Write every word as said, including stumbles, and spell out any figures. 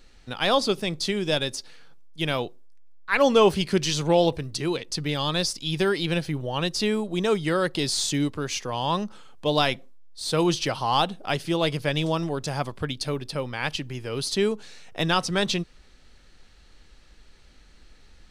And I also think, too, that it's, you know, I don't know if he could just roll up and do it, to be honest, either, even if he wanted to. We know Uric is super strong, but, like, so is Jihad. I feel like if anyone were to have a pretty toe-to-toe match, it'd be those two. And not to mention,